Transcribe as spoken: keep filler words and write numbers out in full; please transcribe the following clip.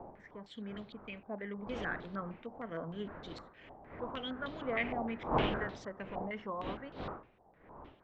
que assumiram que tem o cabelo grisalho. Não, não tô falando disso. Tô falando da mulher realmente que ainda, de certa forma, é jovem